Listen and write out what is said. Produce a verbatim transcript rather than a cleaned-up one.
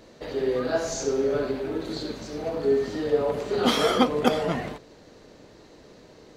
Hélas, il y a des bruits tout ce petit monde qui est en train de